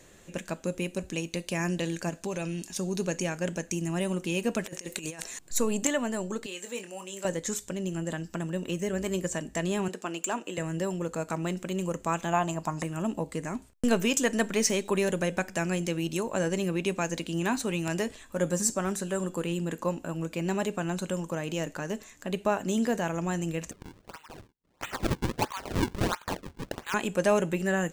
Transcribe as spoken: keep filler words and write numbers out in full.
Paper cup, paper plate, candle, கற்பூரம், so ஊதுபத்தி, அகர்பத்தி, இந்த மாதிரி உங்களுக்கு ஏகப்பட்டது இருக்கு இல்லையா. ஸோ இதில் வந்து உங்களுக்கு எது வேணுமோ நீங்கள் அதை சூஸ் பண்ணி நீங்கள் வந்து ரன் பண்ண முடியும். எது வந்து நீங்கள் தனியாக வந்து பண்ணிக்கலாம், இல்லை வந்து உங்களுக்கு கம்பைன் பண்ணி நீங்கள் ஒரு பார்ட்னராக நீங்கள் பண்ணுறீங்கனாலும் ஓகே தான். நீங்கள் வீட்டில் இருந்தபடியே செய்யக்கூடிய ஒரு பைபேக் தாங்க இந்த வீடியோ. அதாவது நீங்கள் வீடியோ பார்த்துருக்கீங்கன்னா ஸோ நீங்கள் வந்து ஒரு பிஸ்னஸ் பண்ணணும்னு சொல்லிட்டு உங்களுக்கு ஒரு எய்ம் இருக்கும், உங்களுக்கு என்ன மாதிரி பண்ணலாம்னு சொல்லிட்டு உங்களுக்கு ஒரு ஐடியா இருக்காது. கண்டிப்பாக நீங்கள் தாராளமாக நீங்கள் எடுத்து இப்போ தான் ஒரு பிகினராக